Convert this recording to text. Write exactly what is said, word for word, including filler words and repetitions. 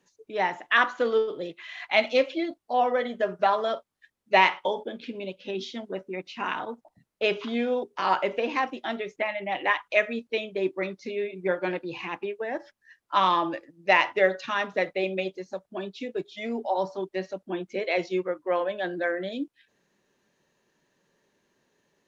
Yes, absolutely. And if you already develop that open communication with your child, if you uh, if they have the understanding that not everything they bring to you you're going to be happy with, um, that there are times that they may disappoint you, but you also disappointed as you were growing and learning.